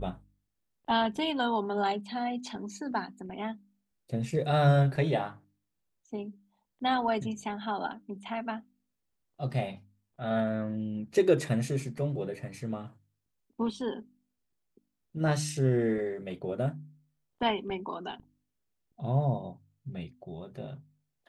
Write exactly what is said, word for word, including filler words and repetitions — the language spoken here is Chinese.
吧？呃，这一轮我们来猜城市吧，怎么样？城市，嗯，可以啊。行，那我已经想好了，你猜吧。OK，嗯，这个城市是中国的城市吗？不是，那是美国的。对，美国的。哦，美国的。